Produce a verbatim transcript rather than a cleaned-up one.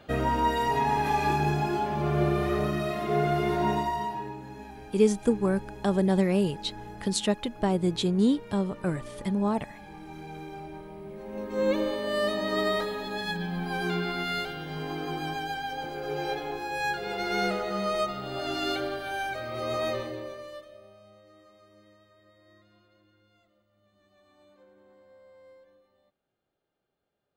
It is the work of another age, constructed by the Genii of earth and water.